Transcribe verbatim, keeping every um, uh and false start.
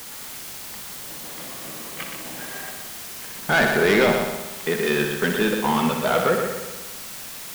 Alright, so there you go. It is printed on the fabric.